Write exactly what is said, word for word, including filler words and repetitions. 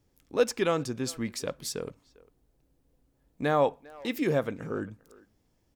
Let's get on to this week's episode. Now, if you haven't heard,